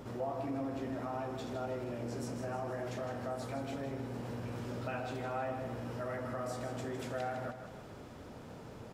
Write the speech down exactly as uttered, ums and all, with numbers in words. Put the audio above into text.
Milwaukee Miller Junior High, which is not even in existence now, ran track cross country. McClatchy High, I ran cross country track.